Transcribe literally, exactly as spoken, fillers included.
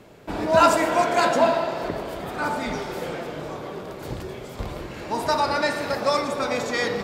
Trafisz, pokraczuj! Trafisz! Postawa na mieście, tak do luz na mieście jedni.